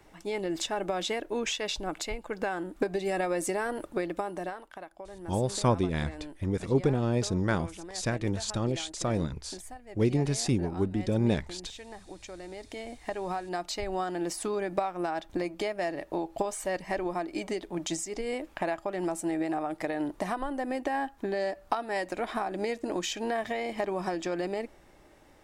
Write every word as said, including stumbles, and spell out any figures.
All saw the act, and with open eyes and mouths sat in astonished silence, waiting to see what would be done next.